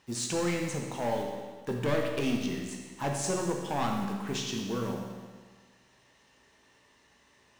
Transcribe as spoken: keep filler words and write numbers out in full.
historians have called the Dark Ages, had settled upon the Christian world.